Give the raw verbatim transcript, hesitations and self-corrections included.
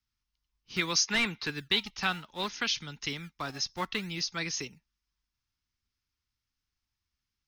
He was named to the Big Ten All-Freshman team by the Sporting News magazine.